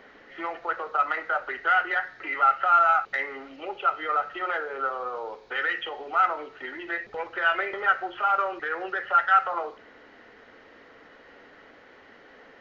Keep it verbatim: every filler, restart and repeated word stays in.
Fue totalmente arbitraria y basada en muchas violaciones de los derechos humanos y civiles, porque a mí me acusaron de un desacato a los